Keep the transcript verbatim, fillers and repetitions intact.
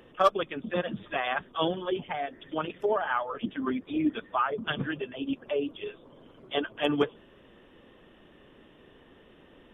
Public and Senate staff only had twenty-four hours to review the five hundred eighty pages, and, and with